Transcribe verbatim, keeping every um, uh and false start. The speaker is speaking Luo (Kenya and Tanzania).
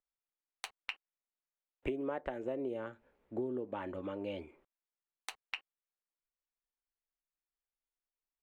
Piny mar Tanzania golo bando mang'eny.